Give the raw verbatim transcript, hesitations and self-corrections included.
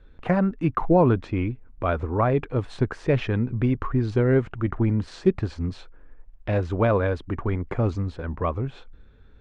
Can equality by the right of succession be preserved between citizens as well as between cousins and brothers?